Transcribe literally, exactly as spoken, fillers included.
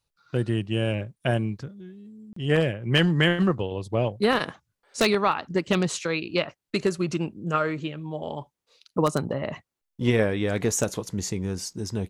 They did, yeah. And, yeah, mem- memorable as well. Yeah. So you're right, the chemistry, yeah, because we didn't know him or it wasn't there. Yeah, yeah, I guess that's what's missing. There's there's no